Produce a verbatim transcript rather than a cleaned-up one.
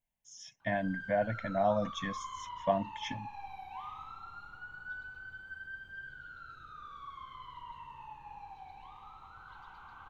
and Vaticanologists function.